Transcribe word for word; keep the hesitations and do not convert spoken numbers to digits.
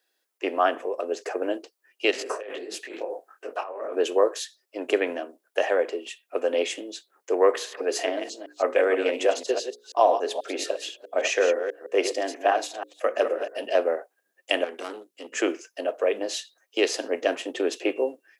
Be mindful of his covenant. He has declared to his people the power of his works in giving them the heritage of the nations. The works of his hands are verity and justice. All his precepts are sure. They stand fast forever and ever, and are done in truth and uprightness. He has sent redemption to his people.